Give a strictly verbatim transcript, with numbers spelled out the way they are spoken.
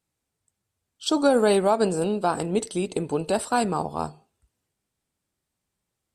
Sugar Ray Robinson war ein Mitglied im Bund der Freimaurer.